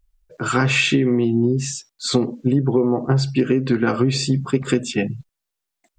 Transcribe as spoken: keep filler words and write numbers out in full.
Rachéménis sont librement inspirés de la Russie pré-chrétienne.